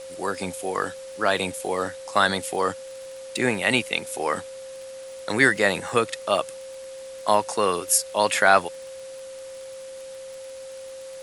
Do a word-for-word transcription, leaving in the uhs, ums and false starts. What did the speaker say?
working for, writing for, climbing for, doing anything for. And we were getting hooked up. All clothes, all travel.